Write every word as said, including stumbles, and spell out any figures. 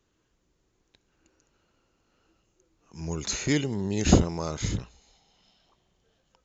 мультфильм миша маша